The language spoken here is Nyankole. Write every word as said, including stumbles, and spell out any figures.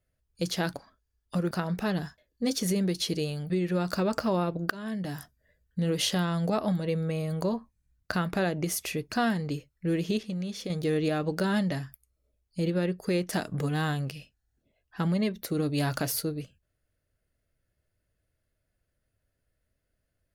Ekyapa oru Kampala n'ekizimbe kiraingwa ruri rwa Kabaka wa Buganda nirushangwa omuri Mengo Kampala District kandi ruri haihi n'ishengyero rya Buganda eri barikweta Bulange hamwe n'ebituuro bya Kasubi.